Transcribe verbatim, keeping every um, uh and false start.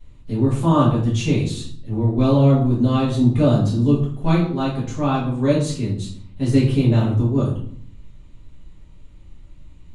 They were fond of the chase, and were well armed with knives and guns, and looked quite like a tribe of redskins as they came out of the wood.